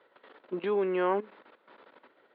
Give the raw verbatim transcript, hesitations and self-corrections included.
giugno